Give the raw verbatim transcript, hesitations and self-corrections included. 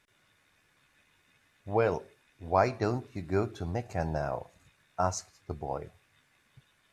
“Well, why don't you go to Mecca now?” asked the boy.